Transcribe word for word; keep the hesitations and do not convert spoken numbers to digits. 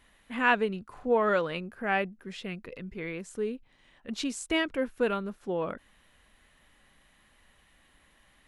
"Have any quarreling," cried Grushenka imperiously, and she stamped her foot on the floor.